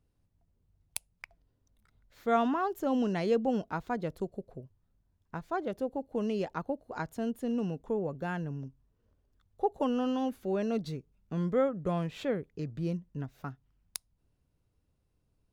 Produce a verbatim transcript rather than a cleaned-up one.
From mountain mu na yɛbɔ Afadjato Koko. Afadjato Koko no yɛ akoko atenten no mu koro wɔ Ghana mu. Koko no no foe no gye mber dɔnhwer ebien na fa.